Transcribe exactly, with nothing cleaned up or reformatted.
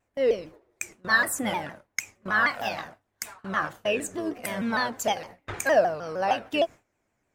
U, my snap, my app, my Facebook, and my tag. Oh, like it?